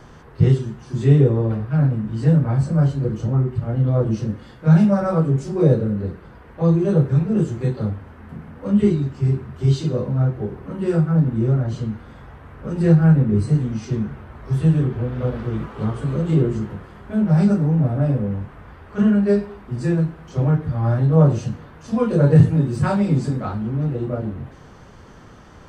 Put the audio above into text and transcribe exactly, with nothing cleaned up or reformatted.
대주 주제요. 하나님 이제는 말씀하신 대로 종을 편안히 놓아주시는 양이 많아가지고 죽어야 되는데 아 이러다 병들어 죽겠다. 언제 이 계, 계시가 응하고 언제 하나님 예언하신 언제 하나님 메시지 주신 구세주를 보낸다는 그 약속이 언제 이루어지고 나이가 너무 많아요. 그러는데 이제는 종을 평안히 놓아주신 죽을 때가 됐는데 사명이 있으니까 안 죽는데 이 말이고